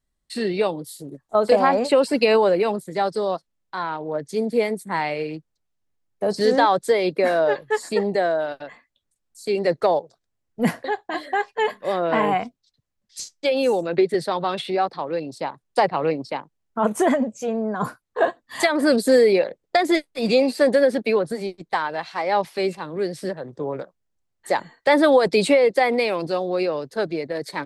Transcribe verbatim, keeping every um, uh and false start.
致用词，所以他修饰给我的用词叫做啊，我今天才知道这个新的新的 goal。呃，建议我们彼此双方需要讨论一下，再讨论一下。好震惊哦！这样是不是有？但是已经是真的是比我自己打的还要非常润饰很多了。这样，但是我的确在内容中我有特别的强